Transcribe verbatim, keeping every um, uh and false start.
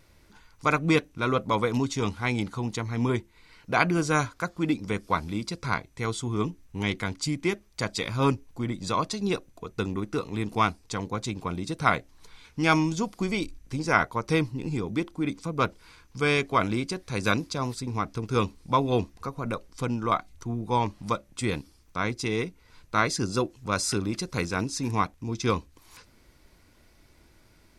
Và đặc biệt là Luật Bảo vệ môi trường hai nghìn không trăm hai mươi đã đưa ra các quy định về quản lý chất thải theo xu hướng ngày càng chi tiết, chặt chẽ hơn, quy định rõ trách nhiệm của từng đối tượng liên quan trong quá trình quản lý chất thải, nhằm giúp quý vị thính giả có thêm những hiểu biết quy định pháp luật về quản lý chất thải rắn trong sinh hoạt thông thường, bao gồm các hoạt động phân loại, thu gom, vận chuyển, tái chế, tái sử dụng và xử lý chất thải rắn sinh hoạt môi trường.